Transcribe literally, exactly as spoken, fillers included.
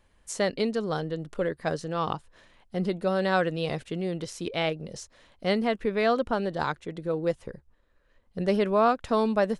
sent into London to put her cousin off, and had gone out in the afternoon to see Agnes, and had prevailed upon the doctor to go with her. And they had walked home by the